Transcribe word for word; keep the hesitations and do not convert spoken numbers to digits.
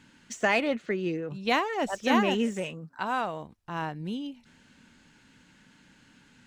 Excited for you. Yes, That's yes. amazing. Oh, uh, me